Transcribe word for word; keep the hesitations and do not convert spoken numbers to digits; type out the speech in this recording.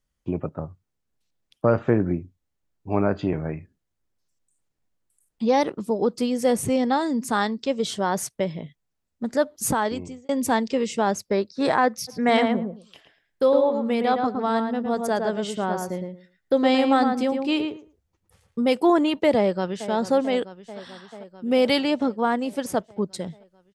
नहीं पता, पर फिर भी होना चाहिए भाई। यार वो चीज ऐसी है ना, इंसान के विश्वास पे है। मतलब सारी हम्म। चीजें इंसान के विश्वास पे है कि आज मैं हूँ तो मेरा भगवान में बहुत ज्यादा विश्वास है। तो मैं ये मानती हूँ कि मेरे को उन्हीं पे रहेगा विश्वास, और मेरे मेरे लिए भगवान ही फिर सब कुछ है।